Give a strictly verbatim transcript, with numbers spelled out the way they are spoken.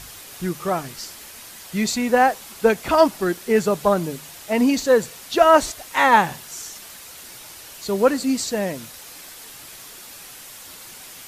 through Christ. You see that? The comfort is abundant. And he says, just as. So what is he saying?